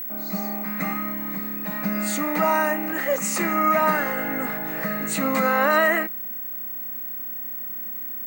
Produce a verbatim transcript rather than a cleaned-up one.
To run, to run, to run.